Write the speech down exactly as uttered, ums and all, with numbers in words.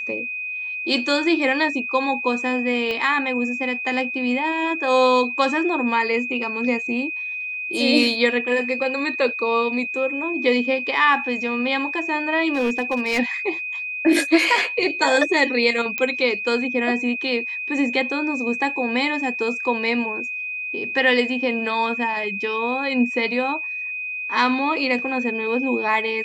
este, y todos dijeron así como cosas de, ah, me gusta hacer tal actividad o cosas normales, digamos y así. Y Sí. yo recuerdo que cuando me tocó mi turno, yo dije que, ah, pues yo me llamo Cassandra y me gusta comer. Y todos se rieron porque todos dijeron así que, pues es que a todos nos gusta comer, o sea, todos comemos. Y- Pero les dije, no, o sea, yo en serio amo ir a conocer nuevos lugares,